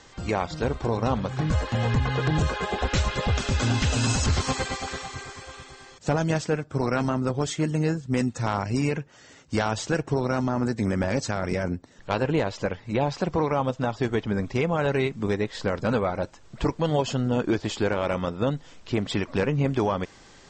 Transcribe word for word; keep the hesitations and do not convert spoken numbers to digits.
Yaşlar programmasi. Salam yaşlar, programmamıza hoş geldiniz. Men Tahir. Yaşlar programmamızı dinlemeye çağıryan. Qadirli yaşlar, yaşlar programmasının söhbetimizin temalary bugünkü işlerden ibaret. Türkmen goşunyna ötüşlere garamazdan kemçiliklerin hem dowam